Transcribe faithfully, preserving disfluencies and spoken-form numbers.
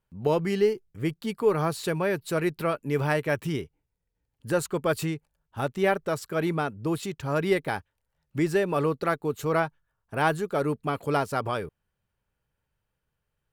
बबीले विक्कीको रहस्यमय चरित्र निभाएका थिए, जसको पछि हतियार तस्करीमा दोषी ठहरिएका विजय मल्होत्राको छोरा राजुका रूपमा खुलासा भयो।